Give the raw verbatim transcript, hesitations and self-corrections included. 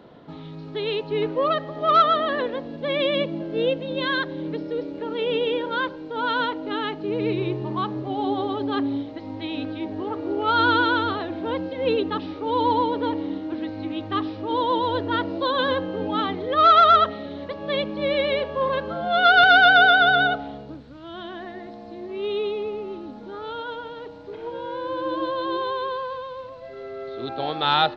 Sais-tu pourquoi je sais si bien souscrire à ce que tu proposes? Sais-tu pourquoi je suis ta chose? Je suis ta chose à ce point-là. Sais-tu pourquoi je suis de toi? Sous ton masque